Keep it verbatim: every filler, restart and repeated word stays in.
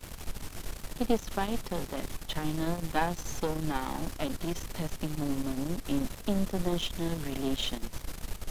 It is vital that China does so now at this testing moment in international relations.